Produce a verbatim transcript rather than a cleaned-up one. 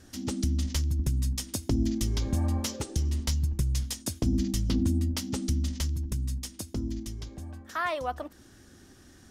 Hi, welcome.